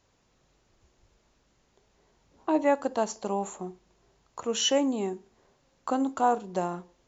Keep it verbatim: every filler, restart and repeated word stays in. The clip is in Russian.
авиакатастрофа крушение конкорда